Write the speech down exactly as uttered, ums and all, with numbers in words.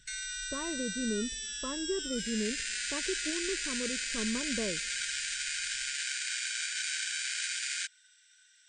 তার regiment, Punjab regiment, তাকে পূর্ণ সামরিক সম্মান দেয়।